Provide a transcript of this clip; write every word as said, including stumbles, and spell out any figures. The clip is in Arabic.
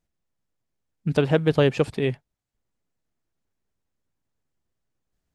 انت بتحب إيه؟ طيب شفت ايه؟